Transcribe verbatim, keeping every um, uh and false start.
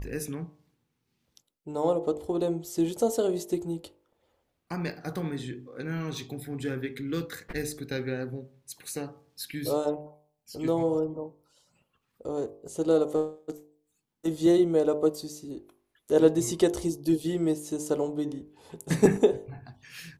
S, non? Non, elle a pas de problème. C'est juste un service technique. Ah, mais attends, mais je... non, non, j'ai confondu avec l'autre S que t'avais avant. C'est pour ça. Excuse. Ouais. Excuse-moi. Non, ouais, non. Ouais, celle-là, elle a pas... Elle est vieille, mais elle a pas de souci. Elle a des cicatrices de vie, mais c'est- ça l'embellit.